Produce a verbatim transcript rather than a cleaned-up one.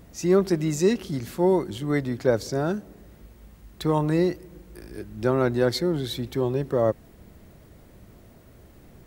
Si on te disait qu'il faut jouer du clavecin, tourner dans la direction où je suis tourné par